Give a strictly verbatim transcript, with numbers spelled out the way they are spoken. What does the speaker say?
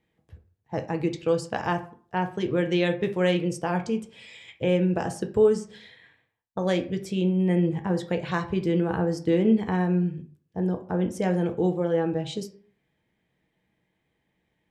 a good CrossFit athlete were there before I even started. Um, but I suppose I liked routine and I was quite happy doing what I was doing. Um, I'm not, I wouldn't say I was an overly ambitious